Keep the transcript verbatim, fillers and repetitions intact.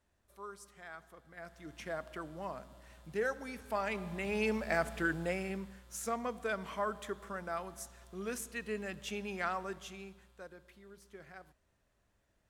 First half of Matthew chapter one. There we find name after name, some of them hard to pronounce, listed in a genealogy that appears to have